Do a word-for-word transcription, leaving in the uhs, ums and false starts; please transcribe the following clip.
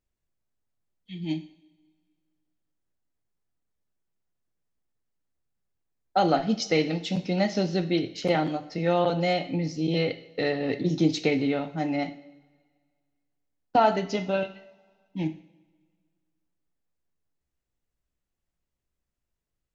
Hı hı. Allah hiç değilim çünkü ne sözü bir şey anlatıyor ne müziği e, ilginç geliyor. Hani sadece böyle. Hı.